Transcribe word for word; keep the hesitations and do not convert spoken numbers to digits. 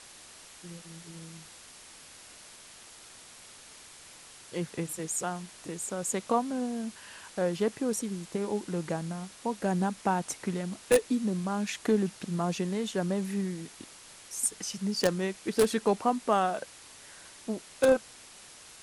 Mhm. Et, et c'est ça, c'est ça. C'est comme euh, euh, j'ai pu aussi visiter au- le Ghana. Au Ghana particulièrement, eux, ils ne mangent que le piment. Je n'ai jamais vu, je n'ai jamais, je, je comprends pas. Pour eux,